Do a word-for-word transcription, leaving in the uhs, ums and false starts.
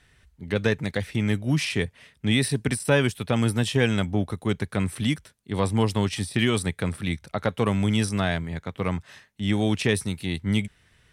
гадать на кофейной гуще, но если представить, что там изначально был какой-то конфликт, и, возможно, очень серьезный конфликт, о котором мы не знаем, и о котором его участники не